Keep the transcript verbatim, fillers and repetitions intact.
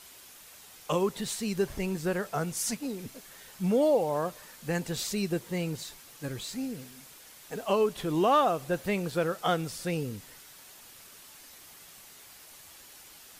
Oh, to see the things that are unseen more than to see the things that are seen. And oh, to love the things that are unseen